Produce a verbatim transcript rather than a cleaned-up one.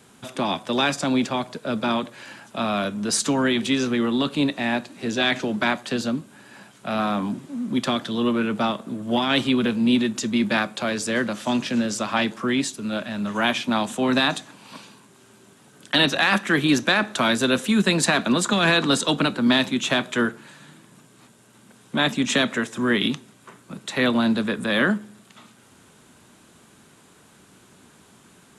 Left off. The last time we talked about uh, the story of Jesus, we were looking at his actual baptism. Um, we talked a little bit about why he would have needed to be baptized there to function as the high priest and the, and the rationale for that. And it's after he's baptized that a few things happen. Let's go ahead and let's open up to Matthew chapter, Matthew chapter three, the tail end of it there.